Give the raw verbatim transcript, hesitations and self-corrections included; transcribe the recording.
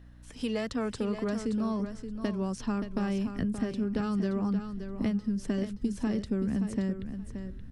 He led her to a grassy knoll that was hard by, and set her down thereon, and himself beside her, and said,